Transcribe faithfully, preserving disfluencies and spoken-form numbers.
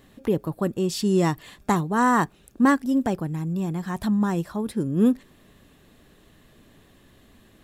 เปรียบกับคนเอเชียแต่ว่ามากยิ่งไปกว่านั้นเนี่ยนะคะทำไมเขาถึง